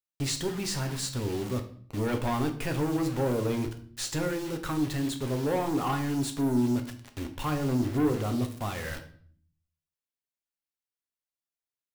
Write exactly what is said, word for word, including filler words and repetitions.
He stood beside a stove, whereupon a kettle was boiling, stirring the contents with a long iron spoon, and piling wood on the fire.